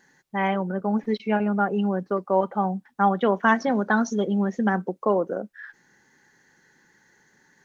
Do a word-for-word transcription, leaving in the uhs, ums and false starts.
来我们的公司需要用到英文做沟通，然后我就有发现我当时的英文是蛮不够的。